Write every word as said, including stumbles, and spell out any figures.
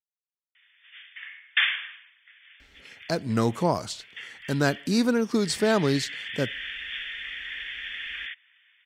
at no cost. And that even includes families that